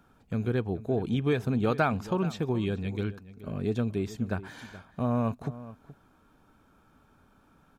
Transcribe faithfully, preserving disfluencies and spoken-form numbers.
연결해보고 이 부에서는 여당 서른 최고위원 연결 어, 예정돼 있습니다. 어, 국